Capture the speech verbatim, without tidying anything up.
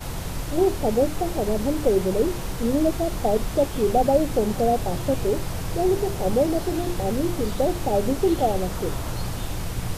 এই সমস্যা সমাধান কৰিবলৈ তিনিটা ফাইভ কেইবাবাৰো ফোন কৰাৰ পাছতো তেওঁলোকে সময়মতে পানীৰ ফিল্টাৰ ছাৰ্ভিচিং কৰা নাছিল।